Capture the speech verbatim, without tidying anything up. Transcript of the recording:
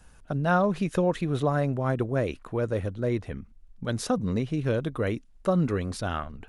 and now he thought he was lying wide awake where they had laid him, when suddenly he heard a great thundering sound.